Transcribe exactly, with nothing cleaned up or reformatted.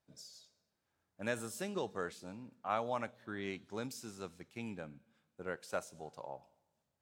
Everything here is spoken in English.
And as a single person, I want to create glimpses of the kingdom that are accessible to all.